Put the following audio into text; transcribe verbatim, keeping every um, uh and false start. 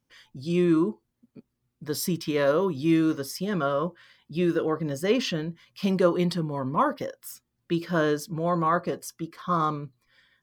you, the C T O, you, the C M O, you, the organization, can go into more markets because more markets become